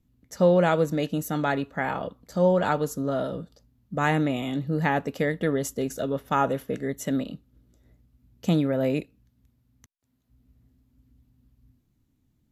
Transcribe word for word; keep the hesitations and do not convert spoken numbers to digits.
told I was making somebody proud, told I was loved by a man who had the characteristics of a father figure to me. Can you relate?